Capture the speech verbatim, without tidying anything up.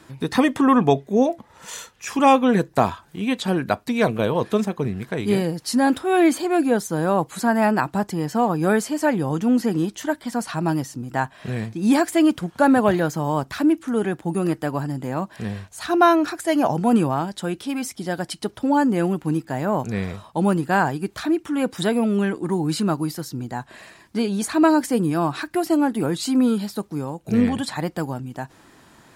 근데 타미플루를 먹고 추락을 했다. 이게 잘 납득이 안 가요. 어떤 사건입니까 이게? 예, 지난 토요일 새벽이었어요. 부산의 한 아파트에서 열세 살 여중생이 추락해서 사망했습니다. 네. 이 학생이 독감에 걸려서 타미플루를 복용했다고 하는데요. 네. 사망 학생의 어머니와 저희 케이비에스 기자가 직접 통화한 내용을 보니까요. 네. 어머니가 이게 타미플루의 부작용으로 의심하고 있었습니다. 이제 이 사망 학생이요. 학교 생활도 열심히 했었고요. 공부도 네. 잘했다고 합니다.